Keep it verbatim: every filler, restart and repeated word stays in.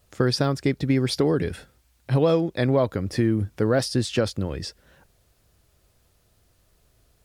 for a soundscape to be restorative. Hello and welcome to The Rest is Just Noise.